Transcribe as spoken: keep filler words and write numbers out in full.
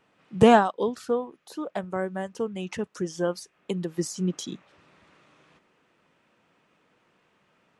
There are also two environmental nature preserves in the vicinity.